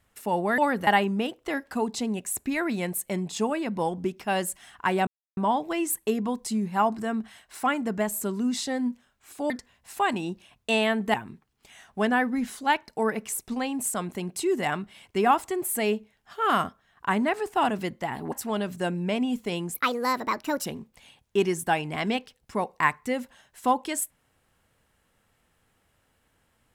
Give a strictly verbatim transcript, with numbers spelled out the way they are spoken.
forward for that I make their coaching experience enjoyable because I am always able to help them find the best solution for funny and them. When I reflect or explain something to them, they often say, huh, I never thought of it that way. It's one of the many things I love about coaching. It is dynamic, proactive, focused,